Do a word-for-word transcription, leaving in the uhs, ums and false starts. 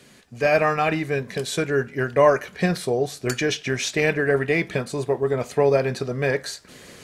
that are not even considered your dark pencils. They're just your standard everyday pencils, but we're going to throw that into the mix.